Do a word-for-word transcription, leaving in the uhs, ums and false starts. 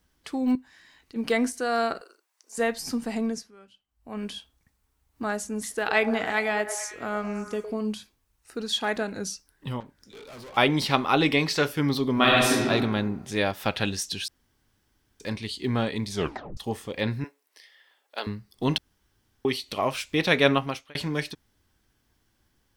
dem Gangster selbst zum Verhängnis wird. Und meistens der eigene Ehrgeiz ähm, der Grund für das Scheitern ist. Ja, also eigentlich haben alle Gangsterfilme so gemein, dass sie allgemein sehr fatalistisch sind. Endlich immer in dieser Katastrophe enden. Ähm, und wo ich drauf später gerne nochmal sprechen möchte,